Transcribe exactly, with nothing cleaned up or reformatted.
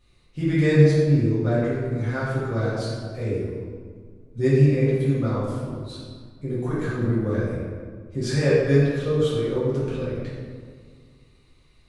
He began his meal by drinking half a glass of ale. Then he ate a few mouthfuls, in a quick, hungry way, his head bent closely over the plate.